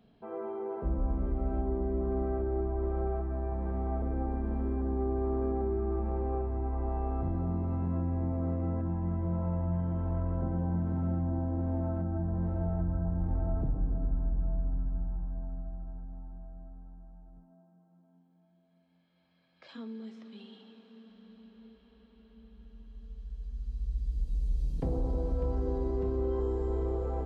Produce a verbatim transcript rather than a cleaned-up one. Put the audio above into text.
Come with me.